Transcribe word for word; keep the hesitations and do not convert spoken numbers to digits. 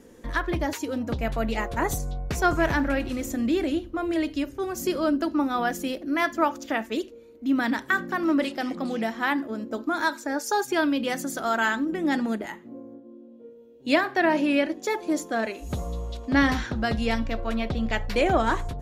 Aplikasi untuk kepo di atas, software Android ini sendiri memiliki fungsi untuk mengawasi network traffic, di mana akan memberikan kemudahan untuk mengakses sosial media seseorang dengan mudah. Yang terakhir, chat history. Nah, bagi yang keponya tingkat dewa,